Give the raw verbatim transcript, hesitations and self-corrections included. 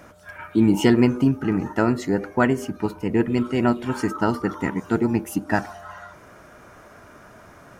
Inicialmente implementado en Ciudad Juárez y posteriormente en otros estados del territorio mexicano.